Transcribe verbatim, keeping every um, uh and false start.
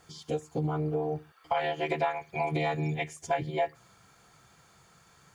Das Kommando. Eure Gedanken werden extrahiert.